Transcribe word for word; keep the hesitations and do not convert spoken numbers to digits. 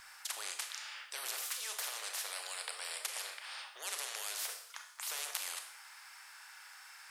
tweet, there was a few comments that I wanted to make, and one of them was, thank you.